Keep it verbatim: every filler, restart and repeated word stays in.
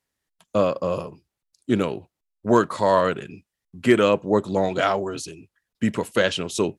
uh, uh, you know, work hard and get up, work long hours and be professional. So